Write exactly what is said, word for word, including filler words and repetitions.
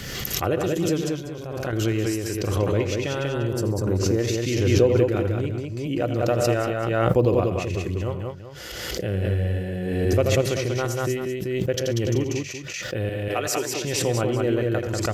Ale też widzę, że także jest trochę obejścia, nieco mokrej sierści, że dobry garnik i adnotacja podoba mi się to wino. dwa tysiące osiemnasty beczki nie czuć, ale są, nie są maliny, lekka truskawka.